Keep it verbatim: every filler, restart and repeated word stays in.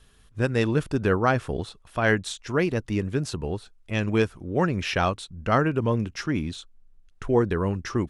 Then they lifted their rifles, fired straight at the Invincibles, and with warning shouts darted among the trees toward their own troops.